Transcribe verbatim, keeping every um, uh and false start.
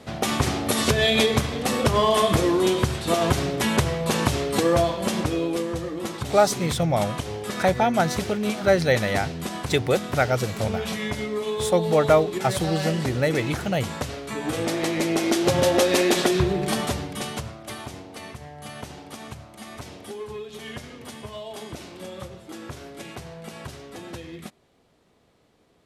क्लासनि समाव खायफा मानसिफोरनि रायज्लायनाया जोबोद रागा जोंथावना। चकब'र्डआव आसुगुरजों लिरनाय बायदि खोनायो।